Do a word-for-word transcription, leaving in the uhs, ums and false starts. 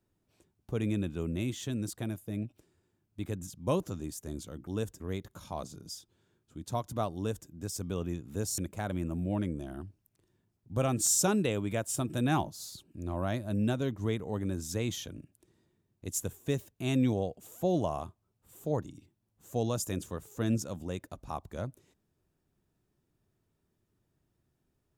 putting in a donation, this kind of thing, because both of these things are lift great causes. So we talked about Lift Disability, this Academy in the morning there. But on Sunday, we got something else, all right? Another great organization. It's the fifth annual F O L A forty. F O L A stands for Friends of Lake Apopka.